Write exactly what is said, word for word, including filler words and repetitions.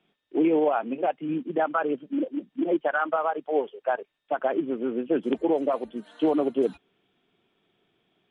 uyewo hamingati idamba refu icharamba varipowo zvekare. Saka izvozvo zvese zviri kurongwa kuti tichiona kuti